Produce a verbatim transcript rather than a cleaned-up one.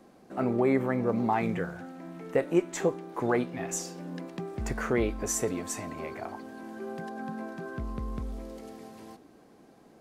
unwavering reminder that it took greatness to create the city of San Diego.